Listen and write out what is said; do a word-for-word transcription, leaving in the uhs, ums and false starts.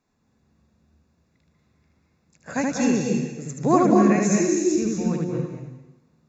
Хоккей. Сборная России сегодня.